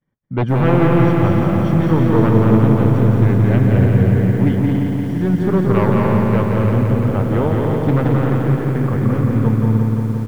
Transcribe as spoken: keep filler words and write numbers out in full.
매주 화요일 두 시간 취미로 운동하는 모든 정치인들에 대한 이야기 우리 시즌이로 돌아오는 대학 공동토크 라디오 듣기만 해도 끈끈거리는 운동토크